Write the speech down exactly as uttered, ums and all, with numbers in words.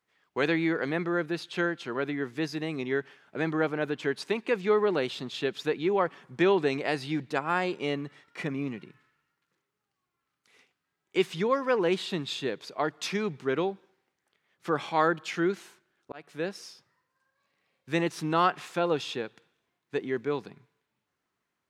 Whether you're a member of this church or whether you're visiting and you're a member of another church, think of your relationships that you are building as you die in community. If your relationships are too brittle for hard truth like this, then it's not fellowship that you're building.